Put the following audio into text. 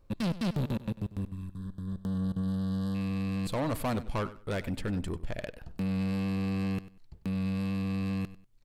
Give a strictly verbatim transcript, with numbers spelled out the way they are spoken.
So I want to find a part that I can turn into a pad.